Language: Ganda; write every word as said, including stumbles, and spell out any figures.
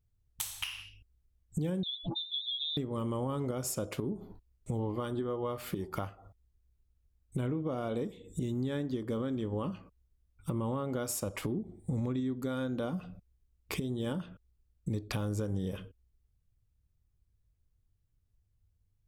Nnyanja bwa amawanga asatu mu buvanjuba bwa Afrika. Nalubaale ye nnyanja egabanibwa amawanga asatu omuli Uganda, Kenya ne Tanzania.